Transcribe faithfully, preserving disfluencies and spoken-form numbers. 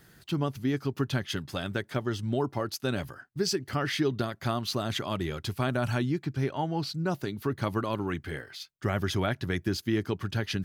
Two-month vehicle protection plan that covers more parts than ever. Visit carshield.com slash audio to find out how you could pay almost nothing for covered auto repairs. Drivers who activate this vehicle protection